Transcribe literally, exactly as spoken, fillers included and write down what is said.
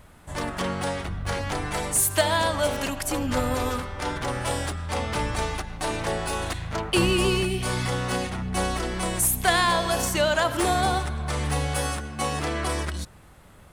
Стало вдруг темно, и стало все равно.